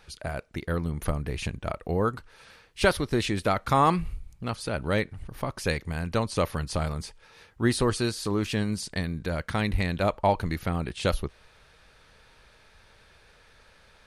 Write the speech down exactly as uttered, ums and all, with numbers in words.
at the heirloom foundation dot org. chefs with issues dot com. Enough said, right? For fuck's sake, man. Don't suffer in silence. Resources, solutions, and uh, kind hand up all can be found at chefs with